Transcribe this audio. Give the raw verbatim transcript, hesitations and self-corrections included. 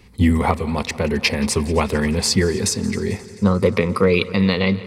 you have a much better chance of weathering a serious injury. No, they've been great. And then I